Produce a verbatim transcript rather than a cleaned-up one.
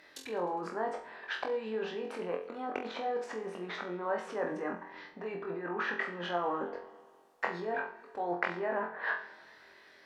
Успела узнать, что ее жители не отличаются излишним милосердием, да и поберушек не жалуют. Кьер, Пол Кьера